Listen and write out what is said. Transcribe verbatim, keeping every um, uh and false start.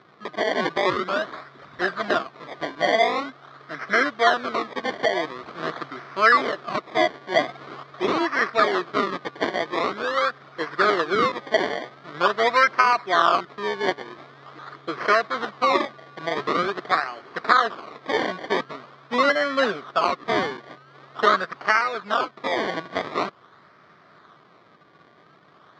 Before the body neck is the mouth. Long and smooth bottoming into the shoulders, and it should be free and upward flat. The easiest way to do the patella more is to go to rear the tail and move over the top line to a ribbon. As sharp as a point, and then below the cow. The cow is thin thin and loose all through, showing that the cow is not thin and